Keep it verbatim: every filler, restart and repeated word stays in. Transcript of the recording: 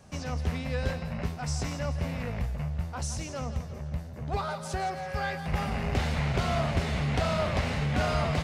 no fear, I see no fear, I see no. One, two, three, four.